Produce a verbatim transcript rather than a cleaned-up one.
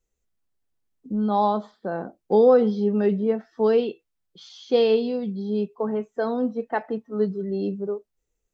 Nossa, hoje o meu dia foi cheio de correção de capítulo de livro,